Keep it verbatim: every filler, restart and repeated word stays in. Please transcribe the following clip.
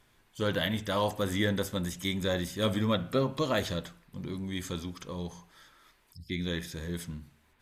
sollte eigentlich darauf basieren, dass man sich gegenseitig, ja, wie du mal be bereichert und irgendwie versucht auch, sich gegenseitig zu helfen.